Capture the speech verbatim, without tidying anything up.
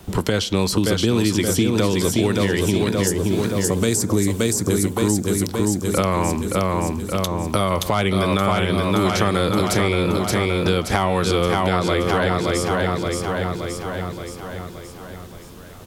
professionals whose abilities exceed those of ordinary humans. So basically, basically, as a group, as a group, um, um, um, uh, fighting the nine, and we were trying to obtain, obtain the powers of God, like God, like God, like God, like God, like God.